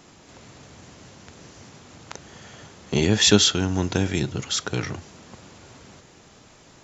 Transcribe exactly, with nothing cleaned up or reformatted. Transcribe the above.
я все своему давиду расскажу